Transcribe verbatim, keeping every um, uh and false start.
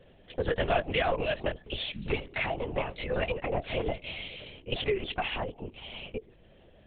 Ich muss den Leuten die Augen öffnen. Ich will keinen Märtyrer in einer Zelle. Ich will dich behalten.